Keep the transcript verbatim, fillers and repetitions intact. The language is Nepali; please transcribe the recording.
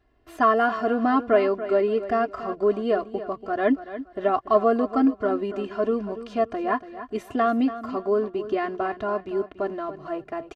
शालाहरूमा प्रयोग गरिएका खगोलीय उपकरण र अवलोकन प्रविधिहरू मुख्यतया इस्लामिक खगोल विज्ञानबाट व्युत्पन्न भएका थिए।